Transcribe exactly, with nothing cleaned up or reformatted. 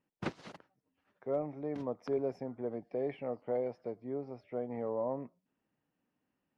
Currently, Mozilla's implementation requires that users train their own